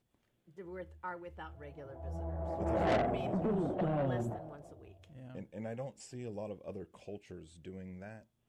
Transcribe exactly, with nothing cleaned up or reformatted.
are without regular visitors. Maybe less than once a week. Yeah. And, and I don't see a lot of other cultures doing that.